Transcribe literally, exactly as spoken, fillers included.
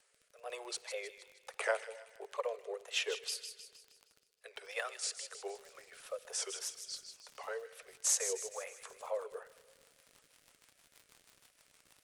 The money was paid, the cattle were put on board the ships, and to the unspeakable relief of the citizens, the pirate fleet sailed away from the harbor.